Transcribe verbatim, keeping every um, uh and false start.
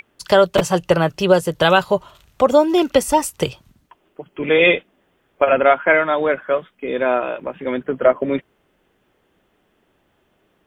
buscar otras alternativas de trabajo. ¿Por dónde empezaste? Postulé para trabajar en una warehouse, que era básicamente un trabajo muy